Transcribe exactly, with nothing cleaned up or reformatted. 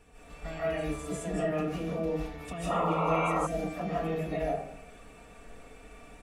Artists, this is around people finding ways of coming together.